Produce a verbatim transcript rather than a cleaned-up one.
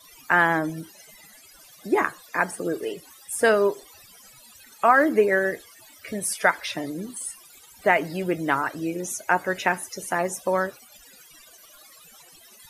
Um, yeah, absolutely. So are there constructions that you would not use upper chest to size for?